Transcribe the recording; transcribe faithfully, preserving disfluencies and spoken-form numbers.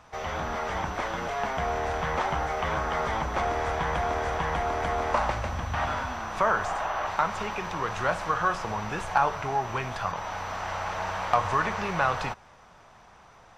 First, I'm taken through a dress rehearsal on this outdoor wind tunnel. A vertically mounted